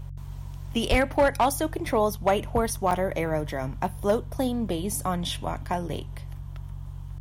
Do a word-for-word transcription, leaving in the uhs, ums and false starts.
The airport also controls Whitehorse Water Aerodrome, a floatplane base on Schwatka Lake.